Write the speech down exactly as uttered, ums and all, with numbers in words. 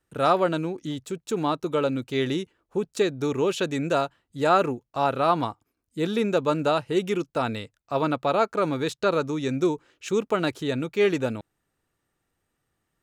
ರಾವಣನು ಈ ಚುಚ್ಚು ಮಾತುಗಳನ್ನು ಕೇಳಿ ಹುಚ್ಚೆದ್ದು ರೋಷದಿಂದ ಯಾರು ಆ ರಾಮ ಎಲ್ಲಿಂದ ಬಂದ ಹೇಗಿರುತ್ತಾನೆ ಅವನ ಪರಾಕ್ರಮವೆಷ್ಟರದು ಎಂದು ಶೂರ್ಪಣಖಿಯನ್ನು ಕೇಳಿದನು